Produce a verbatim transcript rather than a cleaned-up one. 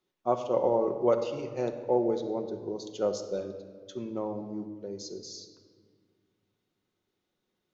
After all, what he had always wanted was just that, to know new places.